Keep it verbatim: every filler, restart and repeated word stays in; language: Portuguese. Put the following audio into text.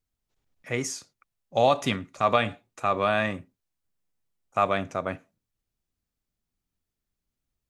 É isso? Ótimo, tá bem, tá bem, tá bem, tá bem.